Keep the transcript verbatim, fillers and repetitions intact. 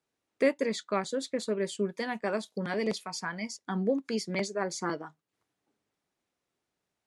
Té tres cossos que sobresurten a cadascuna de les façanes amb un pis més d'alçada.